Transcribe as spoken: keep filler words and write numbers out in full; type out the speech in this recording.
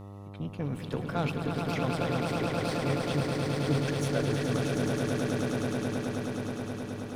Piknikiem witał każdy dotyczący